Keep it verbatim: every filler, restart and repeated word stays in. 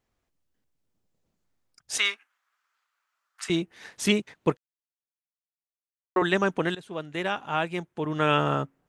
Sí, sí, sí, porque problema en ponerle su bandera a alguien por una